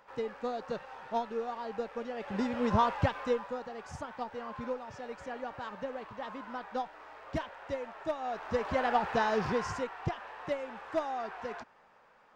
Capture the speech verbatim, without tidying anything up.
Captain Foot en dehors, Albert Mounir avec Living Without. Captain Foot avec cinquante et un kilos lancé à l'extérieur par Derek David maintenant. Captain Foot qui a l'avantage et c'est Captain Foot qui...